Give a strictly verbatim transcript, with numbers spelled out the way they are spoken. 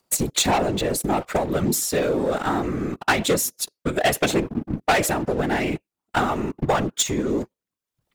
see challenges, not problems. So um, I just, especially by example, when I um, want to